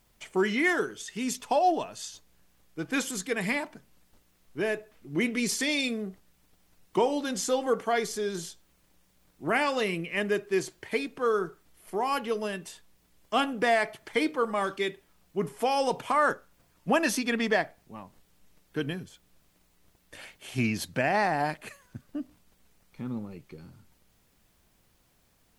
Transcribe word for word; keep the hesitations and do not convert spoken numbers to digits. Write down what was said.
For years, he's told us that this was going to happen, that we'd be seeing gold and silver prices rallying, and that this paper, fraudulent, unbacked paper market would fall apart. When is he going to be back? Well, good news. He's back. Kind of like uh,